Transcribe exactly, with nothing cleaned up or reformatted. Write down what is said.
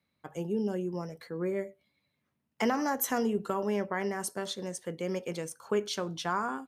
and you know you want a career, and I'm not telling you go in right now, especially in this pandemic, and just quit your job.